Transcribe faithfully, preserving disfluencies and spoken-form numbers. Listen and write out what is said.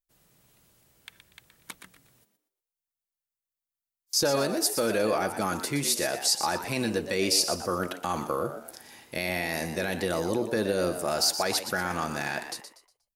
So in this photo, I've gone two steps. I painted the base a burnt umber, and then I did a little bit of uh, spice brown on that.